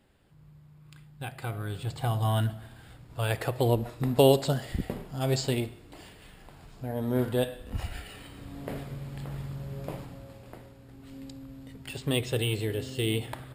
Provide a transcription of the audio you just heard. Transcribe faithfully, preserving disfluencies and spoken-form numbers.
That cover is just held on by a couple of bolts. Obviously, I removed it. It just makes it easier to see.